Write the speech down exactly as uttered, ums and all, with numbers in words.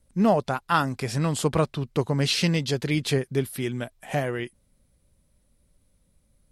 nota anche, se non soprattutto, come sceneggiatrice del film Harry.